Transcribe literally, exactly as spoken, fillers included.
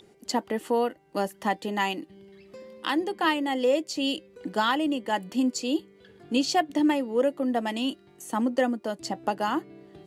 Chapter four verse thirty nine. అందుకాయన లేచి గాలిని గద్దించి నిశ్శబ్దమై ఊరకుండమని సముద్రముతో చెప్పగా